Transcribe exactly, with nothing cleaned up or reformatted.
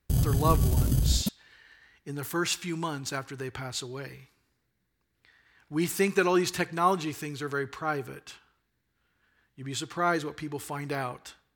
their loved ones in the first few months after they pass away. We think that all these technology things are very private. You'd be surprised what people find out